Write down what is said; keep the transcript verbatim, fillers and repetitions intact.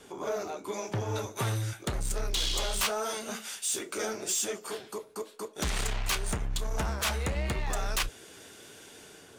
на губу, глаза на глаза, щека на щеку, ку-ку-ку, язык языку.